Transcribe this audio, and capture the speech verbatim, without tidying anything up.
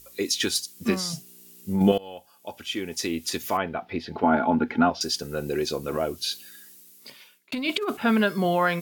It's just there's mm. more opportunity to find that peace and quiet on the canal system than there is on the roads. Can you do a permanent mooring